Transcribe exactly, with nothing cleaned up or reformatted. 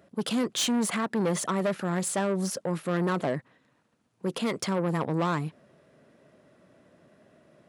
We can't choose happiness either for ourselves or for another. We can't tell where that will lie.